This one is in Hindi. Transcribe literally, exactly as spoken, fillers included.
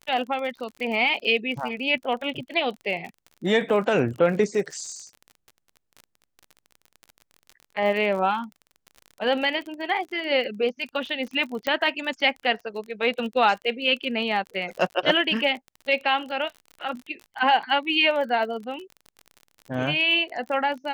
अल्फाबेट्स होते हैं ए बी हाँ, सी डी, ये टोटल कितने होते हैं? ये टोटल ट्वेंटी सिक्स। अरे वाह। मतलब मैंने तुमसे ना ऐसे बेसिक क्वेश्चन इसलिए पूछा ताकि मैं चेक कर सकूं कि भाई तुमको आते भी है कि नहीं आते हैं। चलो ठीक है, तो एक काम करो। अब कि- अ- अब ये बता दो तुम हाँ, कि थोड़ा सा